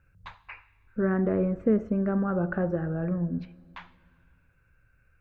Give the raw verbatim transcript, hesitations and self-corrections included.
Rwanda y'ensi esingamu abakazi abalungi.